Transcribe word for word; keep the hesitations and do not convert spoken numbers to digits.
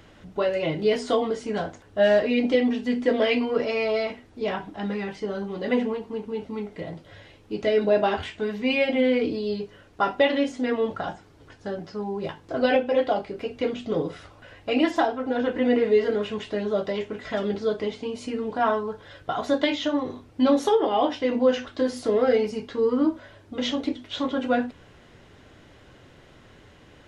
bué grande, e é só uma cidade. Uh, e em termos de tamanho é yeah, a maior cidade do mundo, é mesmo muito, muito, muito, muito grande. E tem bué bairros para ver e pá, perdem-se mesmo um bocado. Portanto, yeah. Agora para Tóquio, o que é que temos de novo? É engraçado porque nós, na primeira vez, eu não vos mostrei os hotéis porque realmente os hotéis têm sido um bocado... Pá, os hotéis são, não são maus, têm boas cotações e tudo, mas são tipo, são todos bem...